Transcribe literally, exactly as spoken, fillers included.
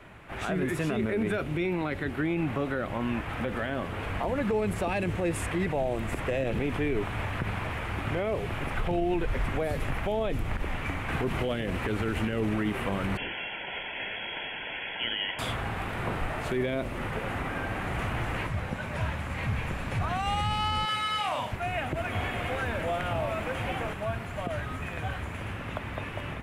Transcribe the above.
She, I haven't seen that movie. She ends up being like a green booger on the ground. I want to go inside and play skee ball instead. Me too. No, it's cold, it's wet, it's fun. We're playing because there's no refund. See that? Oh! Man, what a good play. Wow, this is a one card.